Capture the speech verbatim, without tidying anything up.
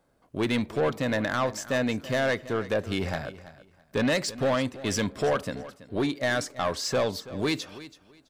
with important and outstanding character that he had. The next point is important. We ask ourselves which